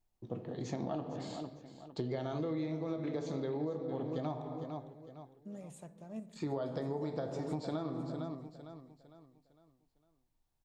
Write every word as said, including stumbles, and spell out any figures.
Porque dicen, bueno, pues estoy ganando bien con la aplicación de Uber, ¿por qué no? ¿Por qué no? ¿Por qué no? Exactamente. Si igual tengo mi taxi funcionando, funcionando, funcionando, funcionando.